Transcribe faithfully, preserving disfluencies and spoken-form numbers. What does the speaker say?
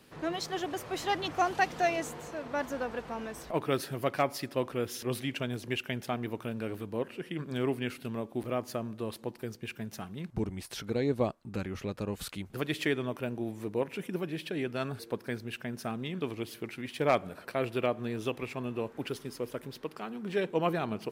No myślę, że bezpośredni kontakt to jest bardzo dobry pomysł. Okres wakacji to okres rozliczeń z mieszkańcami w okręgach wyborczych i również w tym roku wracam do spotkań z mieszkańcami. Burmistrz Grajewa Dariusz Latarowski. dwadzieścia jeden okręgów wyborczych i dwadzieścia jeden spotkań z mieszkańcami w towarzystwie oczywiście radnych. Każdy radny jest zaproszony do uczestnictwa w takim spotkaniu, gdzie omawiamy, co